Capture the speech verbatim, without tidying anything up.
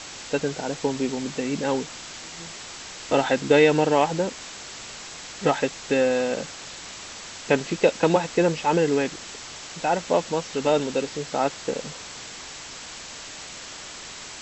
ستات انت عارفهم بيبقوا متضايقين قوي. راحت جايه مره واحده، راحت آه، كان في ك- كام واحد كده مش عامل الواجب. انت عارف بقى في مصر بقى المدرسين ساعات